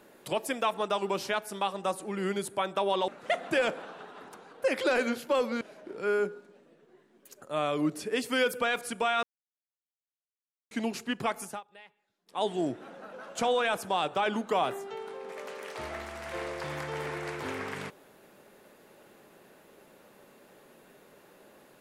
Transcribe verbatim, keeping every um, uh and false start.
Trotzdem darf man darüber Scherze machen, dass Uli Hoeneß beim Dauerlauf... Der, der kleine Schwammel. Äh, ah, gut. Ich will jetzt bei F C Bayern genug Spielpraxis haben. Ne? Also, ciao erstmal, dein Lukas.